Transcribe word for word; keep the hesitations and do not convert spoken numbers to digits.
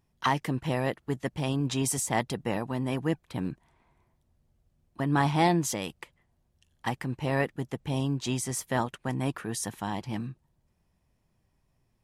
I compare it with the pain Jesus had to bear when they whipped him. When my hands ache, I compare it with the pain Jesus felt when they crucified him.